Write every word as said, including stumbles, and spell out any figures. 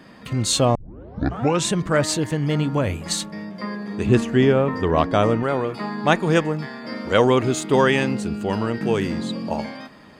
Arkansas was impressive in many ways. The history of the Rock Island Railroad. Michael Hibbling, railroad historians and former employees, all